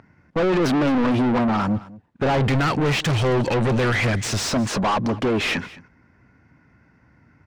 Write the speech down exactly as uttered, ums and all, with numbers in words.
But it is mainly, he went on, that I do not wish to hold over their heads a sense of obligation.